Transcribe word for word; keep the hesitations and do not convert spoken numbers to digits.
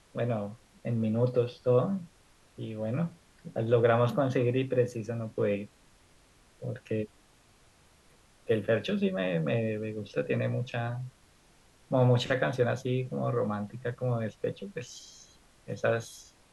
bueno, en minutos todo. Y bueno, las logramos conseguir y preciso no pude ir, porque el Fercho sí me, me, me gusta, tiene mucha, como mucha canción así como romántica, como despecho, pues esas